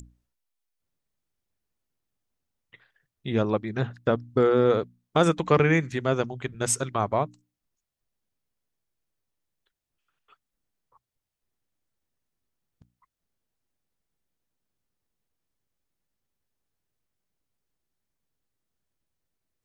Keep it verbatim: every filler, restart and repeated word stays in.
يلا بينا. طب آه، ماذا تقررين، في ماذا ممكن نسأل مع بعض؟